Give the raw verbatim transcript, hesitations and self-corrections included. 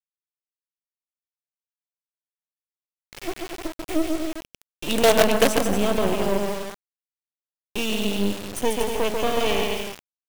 Y la hermanita asesina lo vio y se dio cuenta de